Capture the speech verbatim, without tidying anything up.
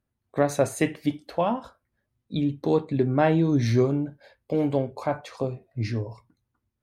Grâce à cette victoire, il porte le maillot jaune pendant quatre jours.